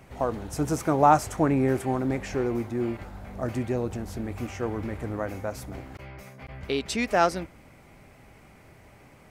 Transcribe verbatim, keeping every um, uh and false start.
apartment. Since it's going to last twenty years, we want to make sure that we do our due diligence in making sure we're making the right investment. A two thousand